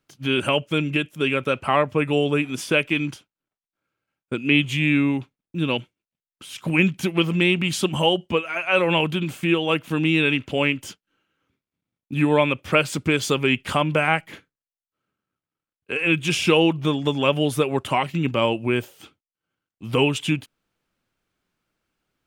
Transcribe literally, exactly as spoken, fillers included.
to help them get, they got that power play goal late in the second that made you, you know, squint with maybe some hope, but I, I don't know. It didn't feel like for me at any point you were on the precipice of a comeback. And it just showed the, the levels that we're talking about with those two.